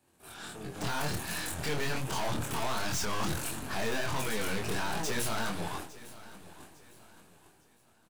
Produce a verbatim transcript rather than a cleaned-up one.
他跟别人跑跑完的时候，还在后面有人给他肩上按摩。